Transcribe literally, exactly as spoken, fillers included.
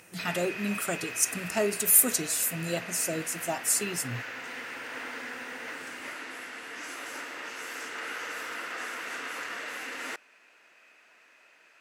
had opening credits composed of footage from the episodes of that season.